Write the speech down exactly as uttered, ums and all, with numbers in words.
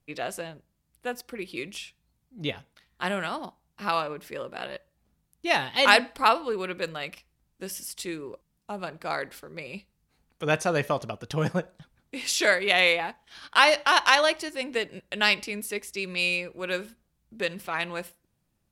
he doesn't. That's pretty huge. Yeah. I don't know how I would feel about it. Yeah. And I probably would have been like, this is too avant-garde for me. But that's how they felt about the toilet. Sure. Yeah, yeah, yeah. I, I, I like to think that nineteen sixty me would have been fine with